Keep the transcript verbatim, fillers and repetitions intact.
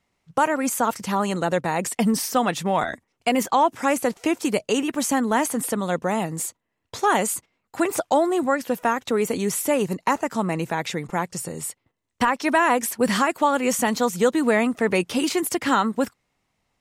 buttery soft Italian leather bags, and so much more. And is all priced at fifty to eighty percent less than similar brands. Plus, Quince only works with factories that use safe and ethical manufacturing practices. Pack your bags with high-quality essentials you'll be wearing for vacations to come with